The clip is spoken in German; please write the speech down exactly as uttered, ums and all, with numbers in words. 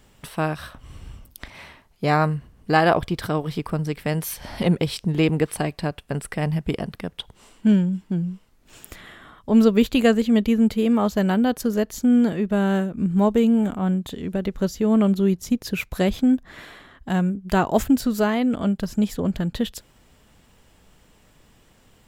einfach, ja, leider auch die traurige Konsequenz im echten Leben gezeigt hat, wenn es kein Happy End gibt. Hm, hm. Umso wichtiger, sich mit diesen Themen auseinanderzusetzen, über Mobbing und über Depression und Suizid zu sprechen, ähm, da offen zu sein und das nicht so unter den Tisch zu